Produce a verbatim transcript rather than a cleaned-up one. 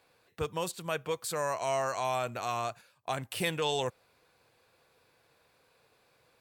but most of my books are are on uh, on Kindle or